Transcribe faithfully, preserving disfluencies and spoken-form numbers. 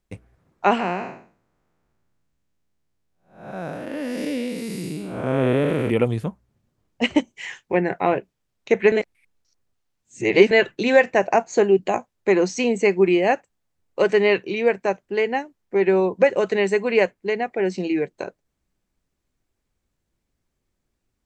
Ajá. ¿Dio lo mismo? Bueno, a ver, ¿qué prende? ¿Tener libertad absoluta, pero sin seguridad? ¿O tener libertad plena, pero... ve, o tener seguridad plena, pero sin libertad?